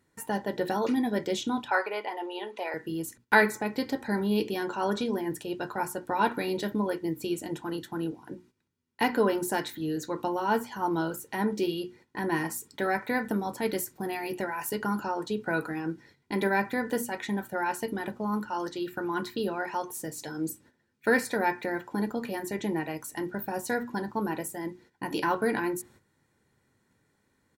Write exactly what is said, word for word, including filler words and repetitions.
that the development of additional targeted and immune therapies are expected to permeate the oncology landscape across a broad range of malignancies in twenty twenty-one. Echoing such views were Balazs Halmos, M D, M S, Director of the Multidisciplinary Thoracic Oncology Program and Director of the Section of Thoracic Medical Oncology for Montefiore Health Systems, First Director of Clinical Cancer Genetics and Professor of Clinical Medicine at the Albert Einstein